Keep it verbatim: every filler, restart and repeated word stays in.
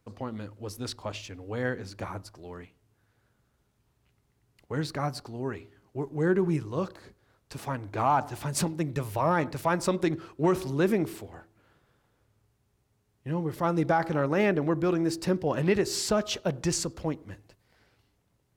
appointment was this question: where is God's glory? Where's God's glory? Where, where do we look to find God, to find something divine, to find something worth living for? You know, we're finally back in our land and we're building this temple, and it is such a disappointment.